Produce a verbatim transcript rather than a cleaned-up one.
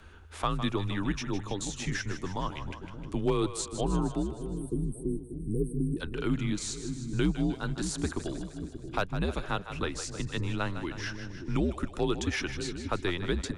Founded on the original constitution of the mind, the words honourable, and odious, noble and despicable had never had place in any language, nor could politicians, had they invented